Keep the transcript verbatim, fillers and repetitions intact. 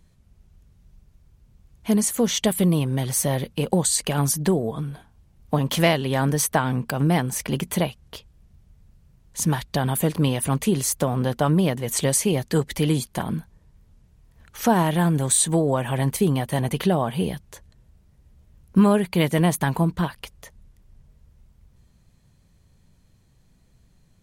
Hennes första förnimmelser är åskans dån och en kväljande stank av mänsklig träck. Smärtan har följt med från tillståndet av medvetslöshet upp till ytan. Skärande och svår har den tvingat henne till klarhet. Mörkret är nästan kompakt.